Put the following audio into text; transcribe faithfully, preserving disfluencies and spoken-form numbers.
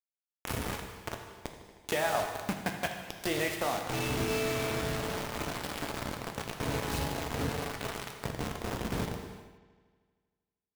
Ciao. See you next time.